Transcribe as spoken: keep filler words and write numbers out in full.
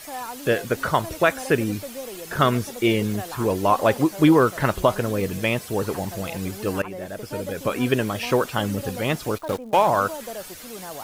the the complexity comes into a lot. Like we, we were kind of plucking away at Advance Wars at one point, and we've delayed that episode a bit. But even in my short time with Advance Wars so far,